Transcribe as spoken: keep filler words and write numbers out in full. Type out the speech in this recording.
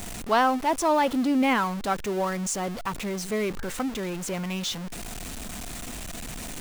Well, that's all I can do now, Doctor Warren said after his very perfunctory examination.